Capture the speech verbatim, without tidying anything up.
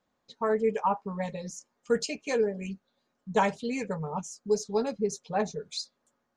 charted operettas, particularly Die Fledermaus, was one of his pleasures.